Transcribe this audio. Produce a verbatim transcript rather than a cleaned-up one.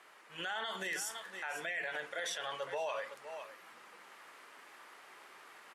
None of these had made an impression on the boy.